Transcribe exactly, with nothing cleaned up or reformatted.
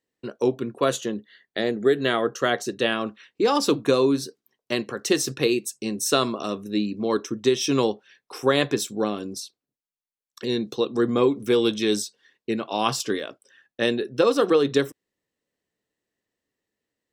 an open question, and Ridenour tracks it down. He also goes and participates in some of the more traditional Krampus runs in pl- remote villages in Austria. And those are really different.